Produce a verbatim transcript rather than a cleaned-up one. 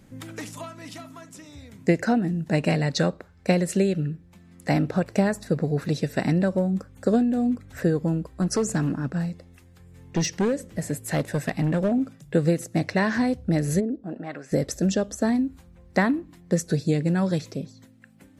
Ich freue mich auf mein Team. Willkommen bei Geiler Job, geiles Leben, dein Podcast für berufliche Veränderung, Gründung, Führung und Zusammenarbeit. Du spürst, es ist Zeit für Veränderung, du willst mehr Klarheit, mehr Sinn und mehr du selbst im Job sein? Dann bist du hier genau richtig.